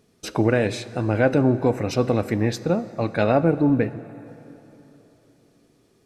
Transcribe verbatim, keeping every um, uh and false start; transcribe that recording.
Descobreix, amagat en un cofre sota la finestra, el cadàver d'un vell.